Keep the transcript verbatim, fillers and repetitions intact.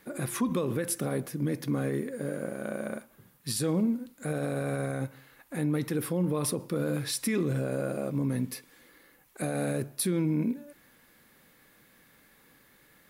een voetbalwedstrijd met mijn uh, zoon. Uh, en mijn telefoon was op uh, stil uh, moment. Uh, toen